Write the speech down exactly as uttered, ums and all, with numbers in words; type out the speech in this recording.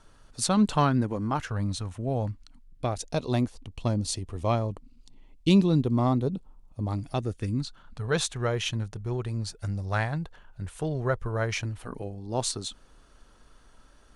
For some time there were mutterings of war, but at length diplomacy prevailed. England demanded, among other things, the restoration of the buildings and the land, and full reparation for all losses.